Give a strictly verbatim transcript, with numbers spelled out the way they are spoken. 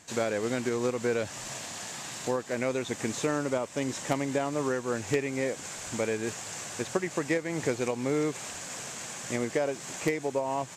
That's about it. We're going to do a little bit of work. I know there's a concern about things coming down the river and hitting it, but it is, it's pretty forgiving because it'll move. And we've got it cabled off.